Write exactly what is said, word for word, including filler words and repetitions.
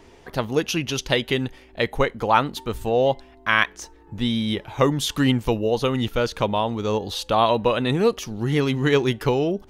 I've literally just taken a quick glance before at the home screen for Warzone when you first come on with a little starter button, and it looks really, really cool.